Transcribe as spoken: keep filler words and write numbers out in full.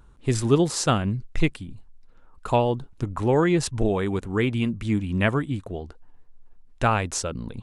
His little son, Picky, called the glorious boy with radiant beauty never equaled, died suddenly.